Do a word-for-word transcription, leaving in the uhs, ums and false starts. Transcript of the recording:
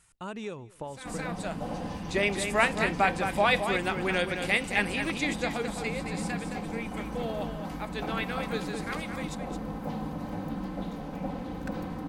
Audio false James, James Franklin, Franklin back to Pfeiffer in that win over Kent, Kent, and he reduced the hopes here to seventy-three for four after nine overs as Harry Fisher.